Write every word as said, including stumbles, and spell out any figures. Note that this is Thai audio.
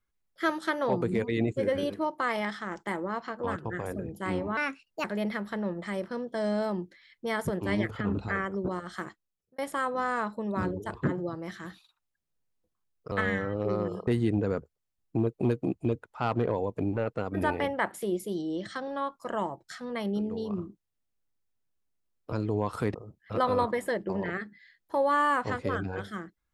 ทำขนมพวกเบเกอรี่นี่คือเบเกอรี่ทั่วไปอะค่ะแต่ว่าพักหลังอ๋อทั่วไปอะสนใจเลยอืมว่าอยากเรียนทำขนมไทยเพิ่มเติมเมียสนใจอืมอยากขนมไททำอายรัวค่ะไม่ทราบว่าคุณวารู้จักอารัวไหมคะเอ่อารัว อได้ยินแต่แบบนึกนึกนึกภาพไม่ออกว่าเป็นหน้าตาเป็นยังไงมันจะเป็นแบบสีสีข้างนอกกรอบข้างในนอัลลัิ่วมอัลลัวเคยอ่าๆลองอ่าลองไปเสิร์ชดูอ๋อนะเพราะว่าโอเคพักหลังได้อะค่ะ